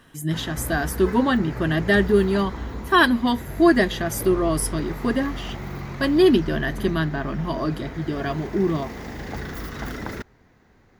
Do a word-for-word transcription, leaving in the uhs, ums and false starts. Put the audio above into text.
نشسته است و گمان می کند در دنیا تنها خودش است و رازهای خودش و نمی داند که من بر آنها آگهی دارم و او را